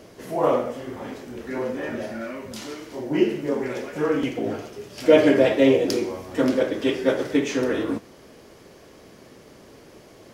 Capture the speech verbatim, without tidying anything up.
Four of them too, like the building there. A week ago, we had like thirty people got here that day and they come got the get got the picture. And